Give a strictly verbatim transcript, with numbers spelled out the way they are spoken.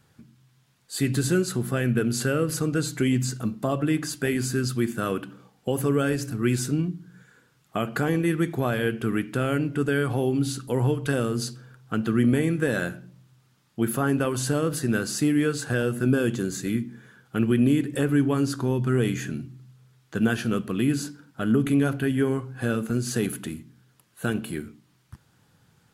Citizens who find themselves on the streets and public spaces without authorized reason are kindly required to return to their homes or hotels and to remain there. We find ourselves in a serious health emergency and we need everyone's cooperation. The National Police are looking after your health and safety. Thank you.